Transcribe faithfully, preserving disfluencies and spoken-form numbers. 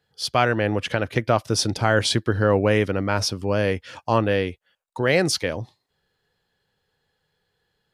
Spider-Man, which kind of kicked off this entire superhero wave in a massive way on a grand scale.